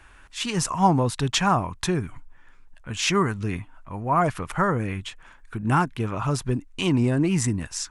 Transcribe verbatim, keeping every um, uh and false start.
She is almost a child, too. Assuredly, a wife of her age could not give a husband any uneasiness.